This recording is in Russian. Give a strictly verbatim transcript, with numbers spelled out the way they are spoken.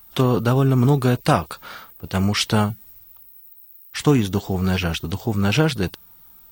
то довольно многое так, потому что что есть духовная жажда? Духовная жажда — это